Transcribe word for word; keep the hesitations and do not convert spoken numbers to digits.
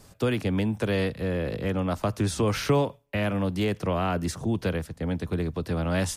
attori che mentre eh, Elon ha fatto il suo show erano dietro a discutere effettivamente quelli che potevano essere